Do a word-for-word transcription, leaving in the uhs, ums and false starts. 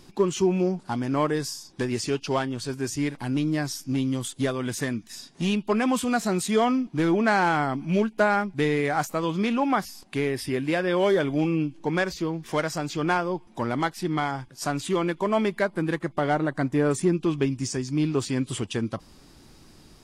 consumo a menores de dieciocho años, es decir, a niñas, niños y adolescentes. Y imponemos una sanción de una multa de hasta dos mil UMAS, que si el día de hoy algún comercio fuera sancionado con la máxima sanción económica, tendría que pagar la cantidad de doscientos veintiséis mil doscientos ochenta.